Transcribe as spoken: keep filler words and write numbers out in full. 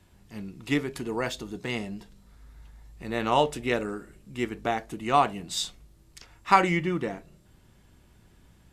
and give it to the rest of the band, and then all together give it back to the audience. How do you do that?